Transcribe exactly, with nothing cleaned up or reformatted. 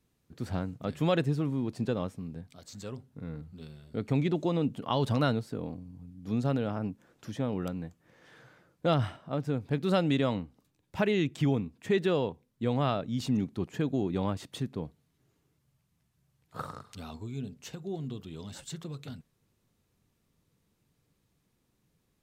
백두산. 아, 네. 주말에 대설부 진짜 나왔었는데. 아 진짜로? 네. 네. 경기도권은 아우 장난 아니었어요. 눈산을 한 두 시간 올랐네. 야, 아무튼 백두산 밀영 팔 일 기온 최저 영하 이십육 도, 최고 영하 십칠 도. 야, 거기는 최고 온도도 영하 십칠 도밖에 안.